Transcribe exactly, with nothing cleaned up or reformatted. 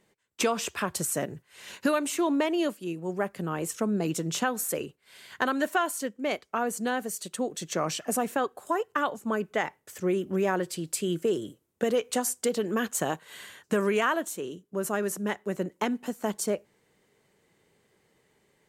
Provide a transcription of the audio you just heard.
Josh Patterson, who I'm sure many of you will recognise from Made in Chelsea. And I'm the first to admit I was nervous to talk to Josh as I felt quite out of my depth re reality T V. But it just didn't matter. The reality was I was met with an empathetic,